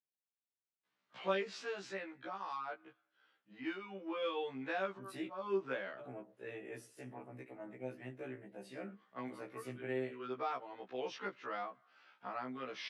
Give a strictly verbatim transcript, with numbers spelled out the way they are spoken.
Places in God you will never sí, go there. Como te, es importante que mantengas bien tu alimentación. I'm o sea que siempre. With the Bible. I'm gonna pull a scripture out, and I'm going to